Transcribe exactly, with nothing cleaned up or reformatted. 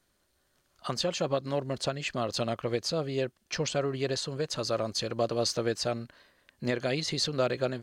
Անցյալ շաբաթ նոր մրցանիշը արձանագրվեցավ, երբ չորս հարյուր երեսունվեց հազար անձեր պատվաստվեցան։ Ներկայիս հիսուն տարեկան